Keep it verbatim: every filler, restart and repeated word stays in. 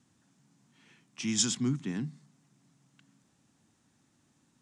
Jesus moved in.